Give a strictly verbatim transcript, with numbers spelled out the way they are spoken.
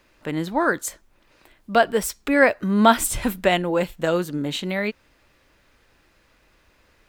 in his words. But the Spirit must have been with those missionaries